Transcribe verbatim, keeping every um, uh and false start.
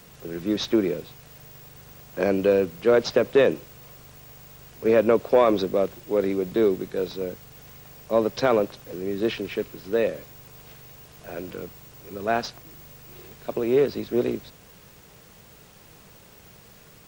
with Revue Studios. And uh, George stepped in. We had no qualms about what he would do because uh, all the talent and the musicianship is there. And uh, in the last couple of years, he's really